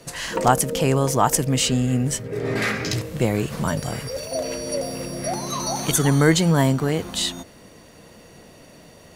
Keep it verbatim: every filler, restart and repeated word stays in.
Lots of cables, lots of machines. Very mind-blowing. It's an emerging language.